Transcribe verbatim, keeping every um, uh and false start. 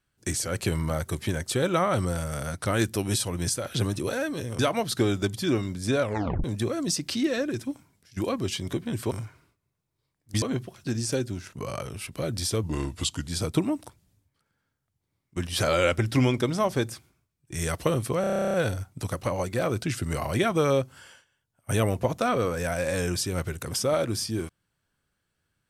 Et c'est vrai que ma copine actuelle, là, elle m'a, quand elle est tombée sur le message, elle m'a dit, ouais, mais bizarrement, parce que d'habitude, elle me disait, elle me dit, ouais, mais c'est qui elle et tout. Je dis, ouais, bah, je suis une copine, il faut. Ouais, mais pourquoi tu as dit ça et tout? Je, bah, je sais pas, elle dit ça bah, parce que dit ça à tout le monde. Quoi. Elle, dit ça, elle appelle tout le monde comme ça, en fait. Et après, elle me fait, ouais. Donc après, on regarde et tout. Je fais, mais regarde, euh, regarde mon portable. Et elle aussi, elle m'appelle comme ça, elle aussi. Euh...